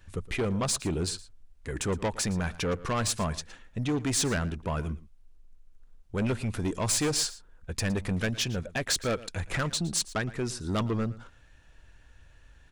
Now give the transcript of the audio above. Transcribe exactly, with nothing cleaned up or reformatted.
For pure musculars, go to a boxing match or a prize fight and you'll be surrounded by them. When looking for the osseous, attend a convention of expert accountants, bankers, lumbermen,